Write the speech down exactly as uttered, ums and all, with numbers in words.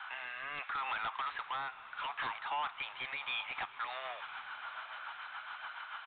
อืมคือเหมือนเราก็รู้สึกว่าเขาถ่ายทอดสิ่งที่ไม่ดีให้กับลูก